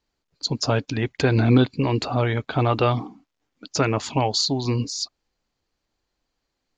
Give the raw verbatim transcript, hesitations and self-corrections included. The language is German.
Zurzeit lebt er in Hamilton, Ontario, Kanada, mit seiner Frau Susan.